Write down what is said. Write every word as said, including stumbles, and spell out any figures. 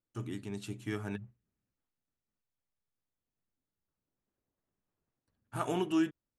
Çok ilgini çekiyor hani. Ha onu duydum.